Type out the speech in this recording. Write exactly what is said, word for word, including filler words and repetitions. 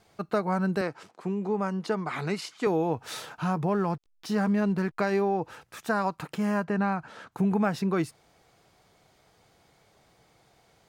었다고 하는데 궁금한 점 많으시죠? 아, 뭘 어찌 하면 될까요? 투자 어떻게 해야 되나 궁금하신 거 있,